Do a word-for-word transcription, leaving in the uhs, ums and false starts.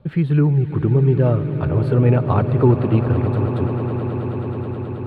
ఫీజులు మీ కుటుంబం మీద అనవసరమైన ఆర్థిక ఒత్తిడి కలిగించవచ్చు.